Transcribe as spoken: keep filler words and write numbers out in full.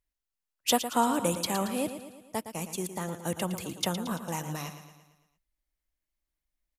Rất khó để trao hết tất cả chư tăng ở trong thị trấn hoặc làng mạc.